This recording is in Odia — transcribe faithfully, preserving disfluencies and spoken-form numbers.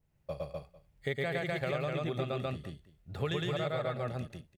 ଏକାଠି ଖେଳନ୍ତି ବୁଲନ୍ତି ଧୂଳି ଭରା ଗଢ଼ନ୍ତି।